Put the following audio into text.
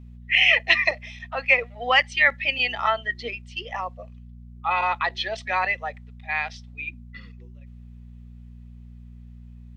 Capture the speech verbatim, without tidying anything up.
Okay, what's your opinion on the J T album? Uh, I just got it like the past week.